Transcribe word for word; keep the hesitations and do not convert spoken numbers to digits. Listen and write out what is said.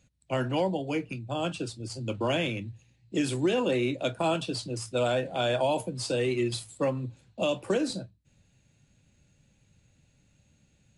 our normal waking consciousness in the brain is really a consciousness that I, I often say is from uh, prison.